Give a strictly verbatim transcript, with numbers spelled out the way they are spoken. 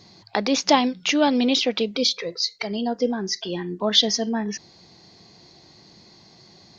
At this time, two administrative districts, Kanino-Timansky and Bolshe-Semansky,